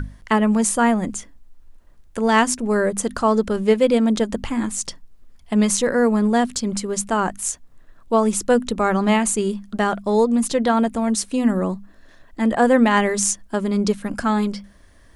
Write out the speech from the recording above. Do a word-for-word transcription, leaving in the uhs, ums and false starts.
Adam was silent. The last words had called up a vivid image of the past, and Mister Irwin left him to his thoughts, while he spoke to Bartle Massey about old Mister Donnithorne's funeral and other matters of an indifferent kind.